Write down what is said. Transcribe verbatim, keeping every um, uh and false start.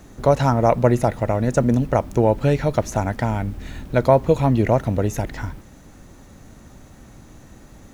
ก็ทางบริษัทของเราเนี่ยจำเป็นต้องปรับตัวเพื่อให้เข้ากับสถานการณ์แล้วก็เพื่อความอยู่รอดของบริษัทค่ะ